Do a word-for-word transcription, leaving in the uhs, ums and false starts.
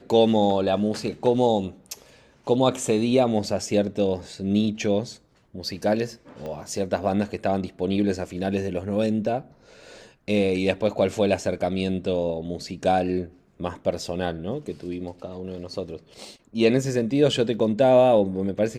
cómo la música, cómo, cómo accedíamos a ciertos nichos musicales o a ciertas bandas que estaban disponibles a finales de los noventa, eh, y después cuál fue el acercamiento musical más personal, ¿no?, que tuvimos cada uno de nosotros. Y en ese sentido yo te contaba, o me parece